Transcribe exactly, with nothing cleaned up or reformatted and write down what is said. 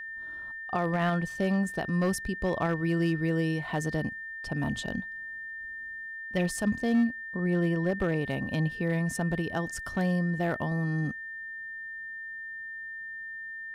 around things that most people are really, really hesitant to mention. There's something really liberating in hearing somebody else claim their own